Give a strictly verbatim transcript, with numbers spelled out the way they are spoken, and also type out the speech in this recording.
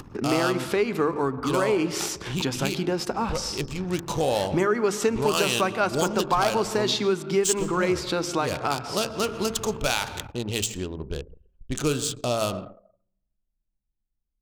Mary um, favor or grace, you know, he, just like he, he does to us. If you recall, Mary was sinful Ryan just like us, but the, the Bible says she was given grace just like yeah. us. Let, let, let's go back in history a little bit, because um,